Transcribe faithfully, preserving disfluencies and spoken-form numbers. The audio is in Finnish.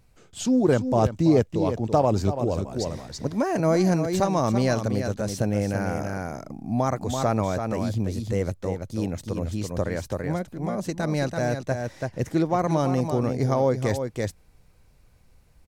suurempaa tietoa kuin tavallisilla kuolevaisilla. Mutta mä en ole ihan nyt samaa mieltä, mitä tässä niin Markus sanoi, että ihmiset eivät ole kiinnostunut historiasta. Mä oon sitä mieltä, että kyllä varmaan ihan oikeasti